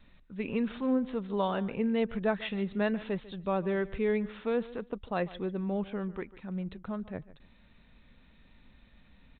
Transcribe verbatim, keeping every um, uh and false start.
The influence of lime in their production is manifested by their appearing first at the place where the mortar and brick come into contact.